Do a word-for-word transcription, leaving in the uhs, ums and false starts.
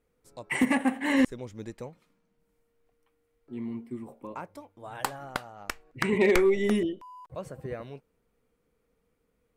Hop. C'est bon, je me détends. Il monte toujours pas. Attends, voilà. Oui. Oh, ça fait un monte.